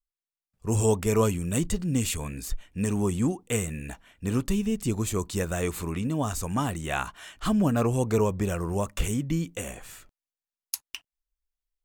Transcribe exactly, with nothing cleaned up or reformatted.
Ruhonge rwa United Nations nĩruo U N nĩruteithĩtie gũcokia thayũ bũrũri-inĩ wa Somalia hamwe na ruhonge rwa mbirarũ rwa K D F.